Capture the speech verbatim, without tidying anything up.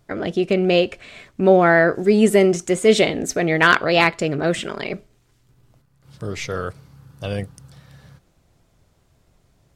Like you can make more reasoned decisions when you're not reacting emotionally. For sure. I think